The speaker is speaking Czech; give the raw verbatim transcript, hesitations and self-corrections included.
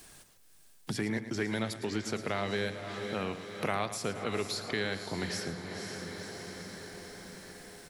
Zejména z pozice právě práce v Evropské komisi.